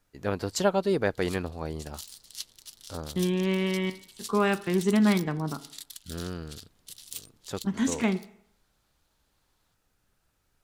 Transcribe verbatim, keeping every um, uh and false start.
でもどちらかといえばやっぱ犬の方がいいな。えー、そこはやっぱ譲れないんだ、まだ。うん。うん。ちょっまあ確と、かに